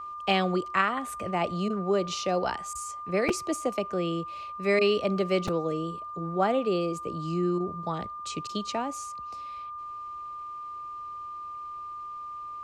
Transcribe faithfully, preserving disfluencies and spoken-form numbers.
And we ask that you would show us very specifically, very individually, what it is that you want to teach us.